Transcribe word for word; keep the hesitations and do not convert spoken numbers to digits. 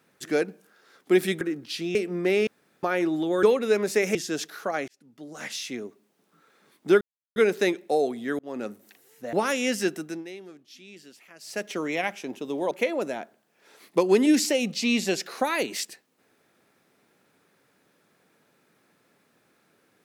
It's good. But if you go to Jesus, may my Lord, go to them and say, hey, Jesus Christ, bless you. They're going to think, oh, you're one of them. Why is it that the name of Jesus has such a reaction to the world? Okay with that. But when you say Jesus Christ,